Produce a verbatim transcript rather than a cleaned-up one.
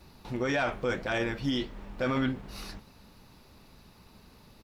ผมก็อยากเปิดใจนะพี่แต่มันเป็น